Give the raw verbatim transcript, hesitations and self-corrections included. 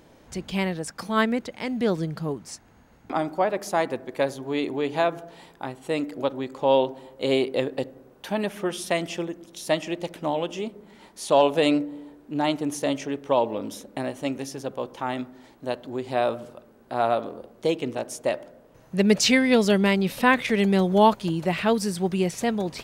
to Canada's climate and building codes. I'm quite excited because we, we have, I think, what we call a, a, a twenty-first century, century technology solving nineteenth century problems. And I think this is about time that we have uh, taken that step. The materials are manufactured in Milwaukee. The houses will be assembled